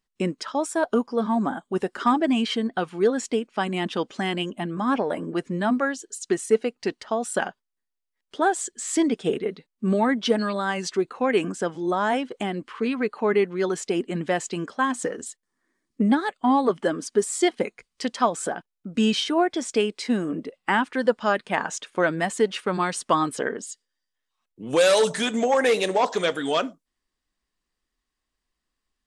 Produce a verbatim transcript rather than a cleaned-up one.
In Tulsa, Oklahoma, with a combination of real estate financial planning and modeling with numbers specific to Tulsa, plus syndicated, more generalized recordings of live and pre-recorded real estate investing classes, not all of them specific to Tulsa. Be sure to stay tuned after the podcast for a message from our sponsors. Well, good morning and welcome, everyone.